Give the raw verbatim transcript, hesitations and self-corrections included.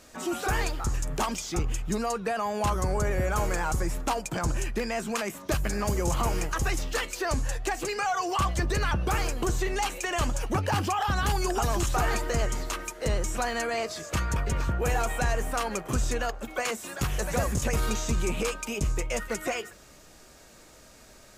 Dumb shit, you know that I'm walking with it on me. I say stomp him, then that's when they stepping on your homie. I say stretch him, catch me murder walking, then I bang. Push it next to them, rock out, draw down on you. What you saying? Yeah, slang and ratchet. Wait outside it's home and push it up the fast. Let's go. In case when shit get hectic, the F and takes.